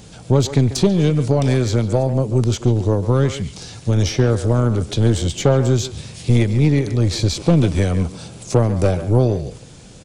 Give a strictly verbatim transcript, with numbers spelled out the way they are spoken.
was contingent upon his involvement with the school corporation. When the sheriff learned of Tenusa's charges, he immediately suspended him from that role.